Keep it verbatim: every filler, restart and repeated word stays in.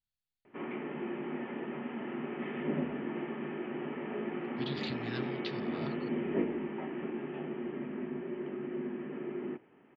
Pero es que me da mucho asco.